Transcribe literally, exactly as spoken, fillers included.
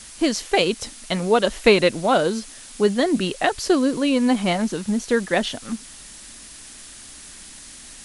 His fate, and what a fate it was, would then be absolutely in the hands of Mister Gresham.